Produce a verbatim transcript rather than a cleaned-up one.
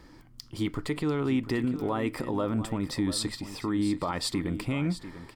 He particularly didn't like eleven twenty-two sixty-three by Stephen King,